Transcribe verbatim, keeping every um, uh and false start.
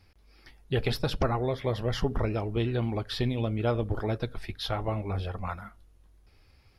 I aquestes paraules les va subratllar el vell amb l'accent i la mirada burleta que fixava en la germana.